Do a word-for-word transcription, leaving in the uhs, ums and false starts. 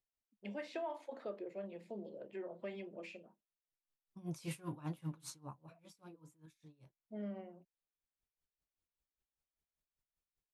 你会希望复刻，比如说你父母的这种婚姻模式吗？嗯，其实完全不希望，我还是希望有我自己的事业。嗯